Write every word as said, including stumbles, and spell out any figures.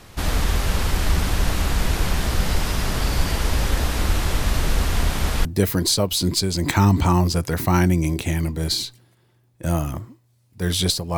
Different substances and compounds that they're finding in cannabis. Uh, there's just a lot